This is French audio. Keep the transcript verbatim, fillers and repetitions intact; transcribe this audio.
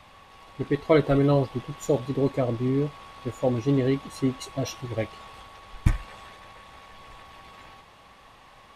Le pétrole est un mélange de toutes sortes d'hydrocarbures de forme générique C X H Y.